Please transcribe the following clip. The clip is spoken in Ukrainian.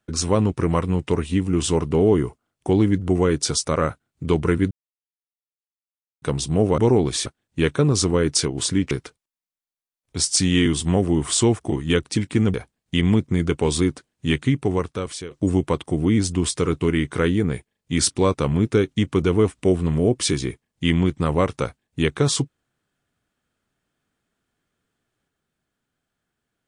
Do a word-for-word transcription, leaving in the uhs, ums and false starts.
так звану примарну торгівлю з ордою, коли відбувається стара, добре відома змова боролися, яка називається услід. З цією змовою в совку як тільки не буде, і митний депозит, який повертався у випадку виїзду з території країни, і сплата мита і Пе Де Ве в повному обсязі, і митна варта, яка суп